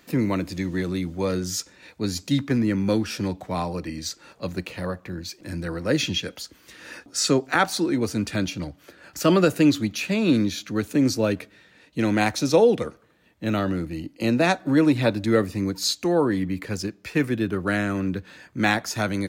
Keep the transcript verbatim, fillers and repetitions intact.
The thing we wanted to do really was was deepen the emotional qualities of the characters and their relationships. So absolutely was intentional. Some of the things we changed were things like, you know, Max is older in our movie. And that really had to do everything with story because it pivoted around Max having a